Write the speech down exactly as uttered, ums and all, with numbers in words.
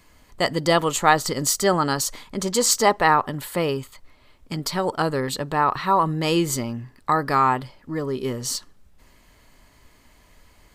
that the devil tries to instill in us, and to just step out in faith and tell others about how amazing our God really is.